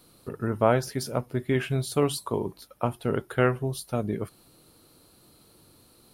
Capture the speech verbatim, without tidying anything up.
revised his application source code after a careful study of